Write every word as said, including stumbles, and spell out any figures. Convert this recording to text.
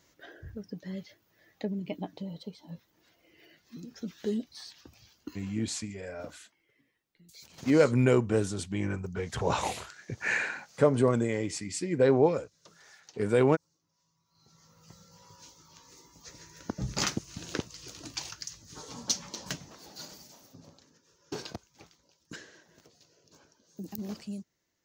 of the bed. Don't want to get that dirty, so look for boots. The U C F. You have no business being in the Big twelve. Come join the A C C. They would. If they went. I'm looking